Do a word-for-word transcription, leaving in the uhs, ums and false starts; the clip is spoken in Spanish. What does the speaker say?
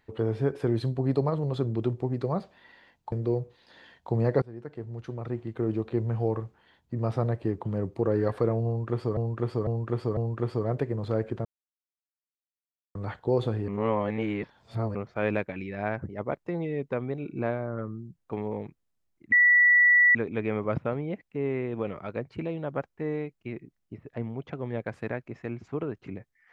ofrece servirse un poquito más, uno se embute un poquito más, comiendo comida caserita que es mucho más rica y creo yo que es mejor y más sana que comer por ahí afuera en un restaurante, un restaurante, un restaurante, un restaurante que no sabe qué tan las cosas y No, ni sabe. no sabe la calidad. Y aparte eh, también la como lo, lo que me pasó a mí es que, bueno, acá en Chile hay una parte que, que es- hay mucha comida casera que es el sur de Chile.